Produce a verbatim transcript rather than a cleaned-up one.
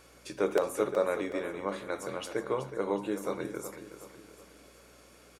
Entitatean zertan ari diren imajinatzen hasteko, egokia izan daitezke.